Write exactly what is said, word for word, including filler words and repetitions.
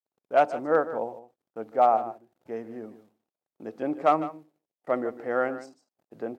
That's a miracle that God gave you. And it didn't come from your parents. It didn't